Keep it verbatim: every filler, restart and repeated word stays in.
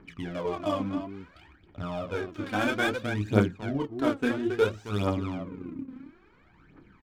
spielen. Aber ähm, äh, für kleine Bands finde ich es halt gut tatsächlich, dass ähm,